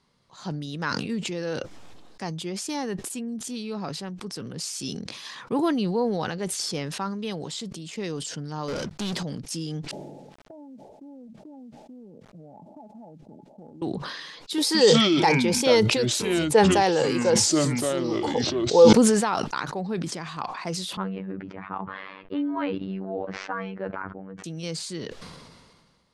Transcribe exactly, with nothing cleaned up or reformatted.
很迷茫，因为觉得感觉现在的经济又好像不怎么行。如果你问我那个钱方面，我是的确有存到的第一桶金，但是就是我害怕走错路，就是感觉现在就只是站在了一个十字路口，我不知道打工会比较好还是创业会比较好，因为以我上一个打工的经验是